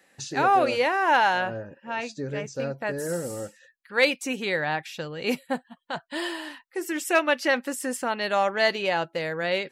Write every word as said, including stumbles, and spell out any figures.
Oh, the, yeah. Uh, I, students I think out that's there, or... great to hear, actually, because there's so much emphasis on it already out there, right?